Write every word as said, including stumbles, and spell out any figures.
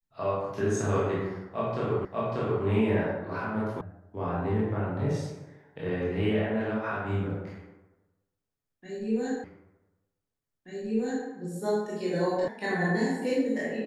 اه كنت لسه هقولك اكتر اكتر اغنية محمد فؤاد وعلمت مع الناس، آه، اللي هي انا لو حبيبك. ايوه، ايوه بالظبط كده، هو كان غناها في فيلم تقريبا.